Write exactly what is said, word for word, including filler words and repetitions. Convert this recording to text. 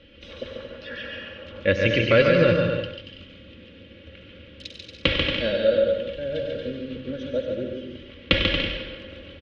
É assim que faz, né?